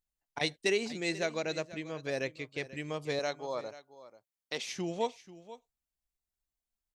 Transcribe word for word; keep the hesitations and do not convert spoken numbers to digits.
Aí três meses agora da primavera, que aqui é primavera agora. É chuva.